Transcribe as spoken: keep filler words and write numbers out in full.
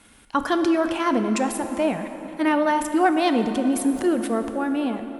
I'll come to your cabin and dress up there, and I will ask your mammy to give me some food for a poor man.